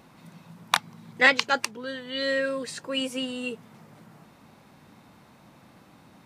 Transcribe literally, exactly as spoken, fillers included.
Now I just got the blue squeezy